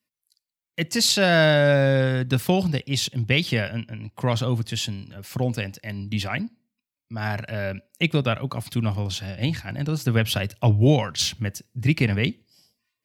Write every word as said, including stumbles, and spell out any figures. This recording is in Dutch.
Het is, uh, de volgende is een beetje een, een crossover tussen frontend en design. Maar uh, ik wil daar ook af en toe nog wel eens heen gaan. En dat is de website Awards met drie keer een W.